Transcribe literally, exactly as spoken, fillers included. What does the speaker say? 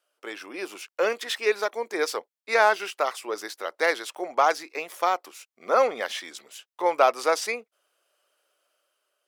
prejuízos antes que eles aconteçam e a ajustar suas estratégias com base em fatos, não em achismos. Com dados assim,